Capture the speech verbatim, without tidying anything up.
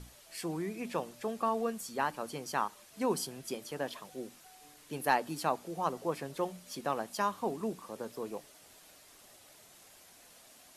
属于一种中高温挤压条件下釉形剪切的产物，并在地壳固化的过程中起到了加厚陆壳的作用。